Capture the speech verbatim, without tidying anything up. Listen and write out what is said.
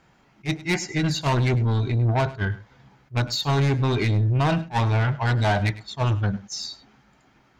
It is insoluble in water, but soluble in nonpolar organic solvents.